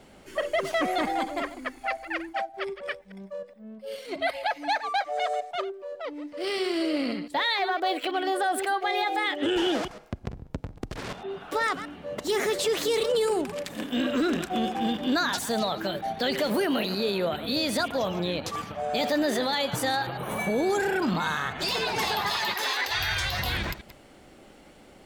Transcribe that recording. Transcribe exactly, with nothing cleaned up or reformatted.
Давай, бабытка, пармезанского балета. Пап, я хочу херню. На, сынок, только вымой ее и запомни, это называется хурма.